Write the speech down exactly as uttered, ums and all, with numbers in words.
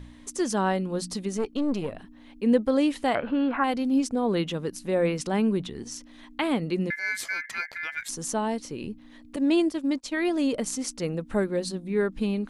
His design was to visit India, in the belief that he had in his knowledge of its various languages, and in the society, the means of materially assisting the progress of European